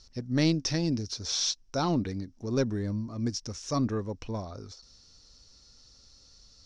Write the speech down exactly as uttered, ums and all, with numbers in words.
It maintained its astounding equilibrium amidst the thunder of applause.